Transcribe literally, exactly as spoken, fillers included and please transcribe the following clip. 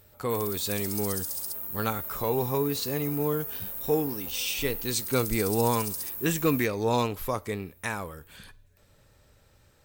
co-host anymore. We're not co-hosts anymore. Holy shit, this is gonna be a long, this is gonna be a long fucking hour.